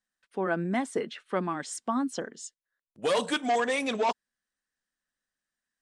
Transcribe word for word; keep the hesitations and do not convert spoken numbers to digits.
for a message from our sponsors. Well, good morning and welcome.